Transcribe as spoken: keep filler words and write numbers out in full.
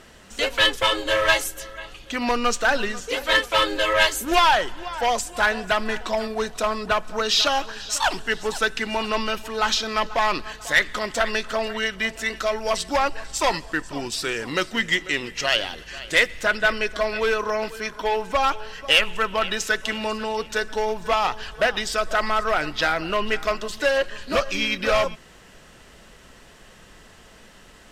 Different from the rest. Kimono style is different from the rest. Why? First time that me come with under pressure. Some people say kimono me flashing upon. Second time me come with the thing called what's going. Some people say make we give him trial. Third time that me come with run fake over. Everybody say kimono take over. But this time around Jah no me come to stay. No idiot.